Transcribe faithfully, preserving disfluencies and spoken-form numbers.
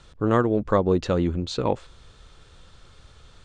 Bernardo will probably tell you himself.